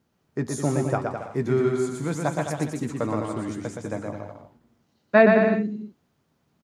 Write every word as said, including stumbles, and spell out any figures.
et de son état, et de, si tu veux, sa perspective quoi, dans l'absolu. Je ne sais pas si tu es d'accord. Bah,